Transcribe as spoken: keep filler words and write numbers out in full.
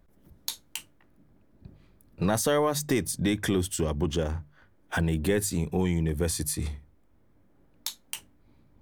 Nasarawa State dey close to Abuja and e get im own university.